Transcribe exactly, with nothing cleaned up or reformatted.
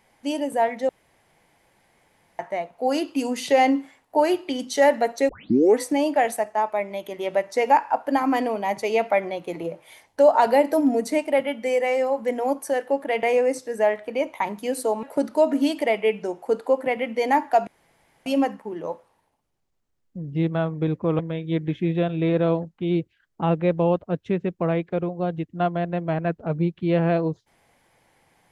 The result जो आता है, कोई ट्यूशन, कोई टीचर बच्चे को फोर्स नहीं कर सकता पढ़ने के लिए, बच्चे का अपना मन होना चाहिए पढ़ने के लिए। तो अगर तुम मुझे क्रेडिट दे रहे हो, विनोद सर को क्रेडिट हो इस रिजल्ट के लिए, थैंक यू सो मच। खुद को भी क्रेडिट दो, खुद को क्रेडिट देना कभी मत भूलो। जी मैम बिल्कुल, मैं ये डिसीजन ले रहा हूँ कि आगे बहुत अच्छे से पढ़ाई करूंगा, जितना मैंने मेहनत अभी किया है उस